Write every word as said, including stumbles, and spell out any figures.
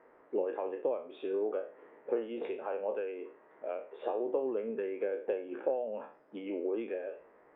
來頭亦都係唔少嘅。佢以前係我哋誒首都領地嘅地方議會嘅